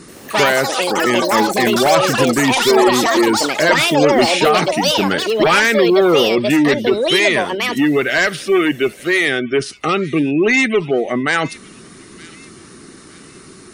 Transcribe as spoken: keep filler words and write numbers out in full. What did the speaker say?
class in, in, in Washington, D C is absolutely shocking to me. Why in the world you would defend, you would absolutely defend this unbelievable amount